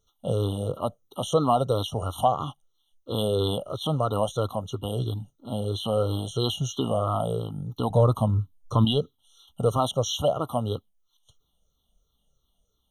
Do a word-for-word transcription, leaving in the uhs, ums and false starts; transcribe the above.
Øh, og, og sådan var det, da jeg tog herfra. Øh, og sådan var det også, da jeg kom tilbage igen. Øh, så, så jeg synes, det var, øh, det var godt at komme, komme hjem. Men det var faktisk også svært at komme hjem.